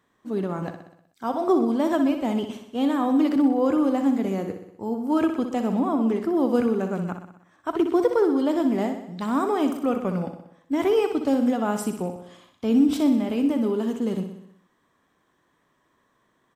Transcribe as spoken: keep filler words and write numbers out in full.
போயிடுவாங்க. அவங்க உலகமே தனி. ஏன்னா அவங்களுக்குன்னு ஒரு உலகம் கிடையாது. ஒவ்வொரு புத்தகமும் அவங்களுக்கு ஒவ்வொரு உலகம்தான். அப்படி புது புது உலகங்களை நாமும் எக்ஸ்ப்ளோர் பண்ணுவோம். நிறைய புத்தகங்களை வாசிப்போம். டென்ஷன் நிறைந்த இந்த உலகத்தில் இருந்து